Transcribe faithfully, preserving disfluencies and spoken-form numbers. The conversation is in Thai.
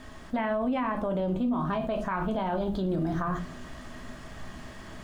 แล้วยาตัวเดิมที่หมอให้ไปคราวที่แล้วยังกินอยู่ไหมคะ